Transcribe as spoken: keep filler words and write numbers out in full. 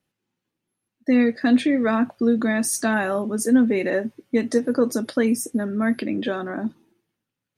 Their country rock bluegrass style was innovative, yet difficult to place in a marketing genre.